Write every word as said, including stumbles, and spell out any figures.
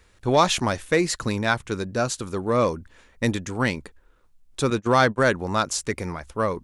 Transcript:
to wash my face clean after the dust of the road, and to drink, so the dry bread will not stick in my throat.